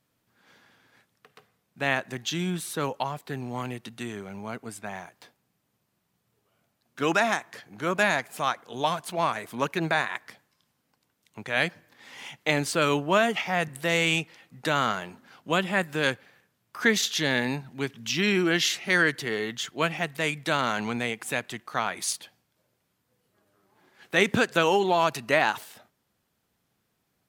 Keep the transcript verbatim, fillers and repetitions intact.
that the Jews so often wanted to do. And what was that? Go back, go back. It's like Lot's wife looking back, okay? And so what had they done? What had the Christian with Jewish heritage, what had they done when they accepted Christ? They put the old law to death.